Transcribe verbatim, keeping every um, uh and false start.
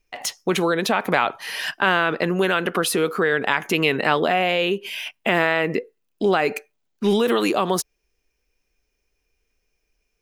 which we're going to talk about, um, and went on to pursue a career in acting in L A, and like literally almost